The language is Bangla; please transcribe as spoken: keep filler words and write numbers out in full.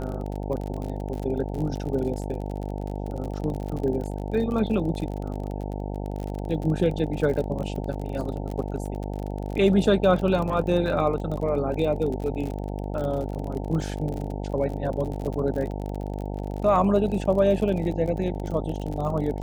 বর্তমানে বলতে গেলে ঘুষ ঢুকে গেছে, সুদ ঢুকে গেছে। তো এগুলো আসলে উচিত না। যে ঘুষের যে বিষয়টা তোমার সাথে আমি আলোচনা করতেছি, এই বিষয়কে আসলে আমাদের আলোচনা করা লাগে আদৌ? যদি তোমার ঘুষ সবাই নেওয়া বন্ধ করে দেয়, তো আমরা যদি সবাই আসলে নিজের জায়গা থেকে একটু সচেষ্ট না হই,